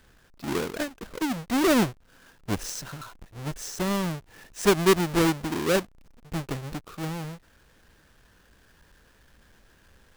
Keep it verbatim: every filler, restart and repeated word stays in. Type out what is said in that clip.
dear Aunt, oh dear! With sob and with song, said little boy Blue, and began to cry.